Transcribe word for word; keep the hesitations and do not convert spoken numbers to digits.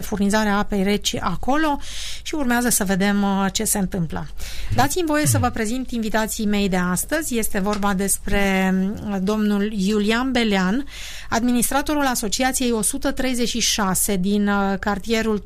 furnizarea apei reci acolo și urmează să vedem ce se întâmplă. Dați-mi voie să vă prezint invitații mei de astăzi. Este vorba despre domnul Iulian Belean, administratorul Asociației o sută treizeci și șase din cartierul